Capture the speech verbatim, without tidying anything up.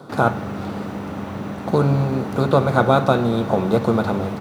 ครับคุณรู้ตัวไหมครับว่าตอนนี้ผมเรียกคุณมาทำไม